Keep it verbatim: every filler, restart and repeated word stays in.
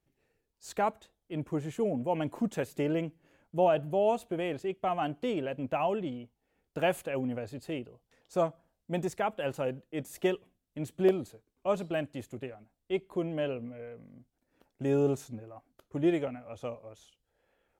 skabt en position, hvor man kunne tage stilling, hvor at vores bevægelse ikke bare var en del af den daglige drift af universitetet. Så, men det skabte altså et, et skel, en splittelse, også blandt de studerende. Ikke kun mellem øh, ledelsen eller politikerne og så os.